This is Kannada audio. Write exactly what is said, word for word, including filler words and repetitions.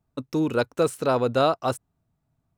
ಮತ್ತು ರಕ್ತಸ್ರಾವದ